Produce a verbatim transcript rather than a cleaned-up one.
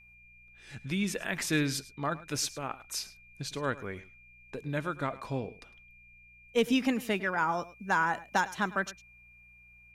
These X's marked the spots, historically, that never got cold. If you can figure out that that temperature